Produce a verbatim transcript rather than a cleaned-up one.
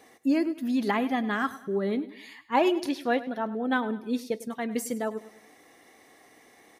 irgendwie leider nachholen. Eigentlich wollten Ramona und ich jetzt noch ein bisschen darüber